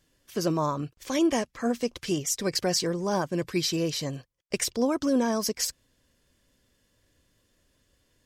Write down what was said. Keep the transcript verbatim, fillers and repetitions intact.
As a mom, find that perfect piece to express your love and appreciation. Explore Blue Nile's ex-